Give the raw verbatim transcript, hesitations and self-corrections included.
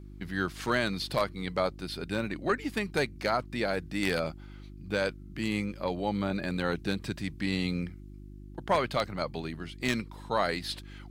of your friends talking about this identity. Where do you think they got the idea that being a woman and their identity being, we're probably talking about believers in Christ,